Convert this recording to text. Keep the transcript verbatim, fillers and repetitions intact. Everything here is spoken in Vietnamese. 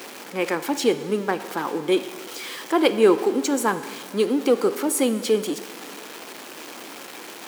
ngày càng phát triển minh bạch và ổn định. Các đại biểu cũng cho rằng những tiêu cực phát sinh trên thị